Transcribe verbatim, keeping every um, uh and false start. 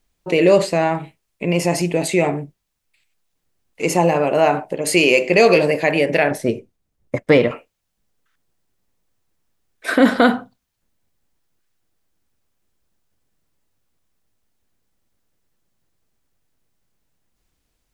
Telosa en esa situación. Esa es la verdad. Pero sí, eh, creo que los dejaría entrar, sí. Espero.